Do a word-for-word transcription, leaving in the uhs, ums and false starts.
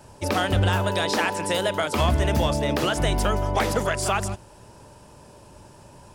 Burn the block with gunshots until it burns often in Boston. Bloodstained turf, white to Red Sox.